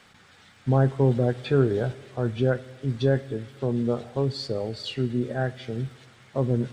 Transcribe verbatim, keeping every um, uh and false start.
Microbacteria are ejected from the host cells through the action of an